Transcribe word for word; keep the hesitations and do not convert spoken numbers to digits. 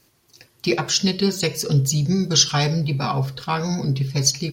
Die Abschnitte sechs und sieben beschreiben die Beauftragung und die Festlegung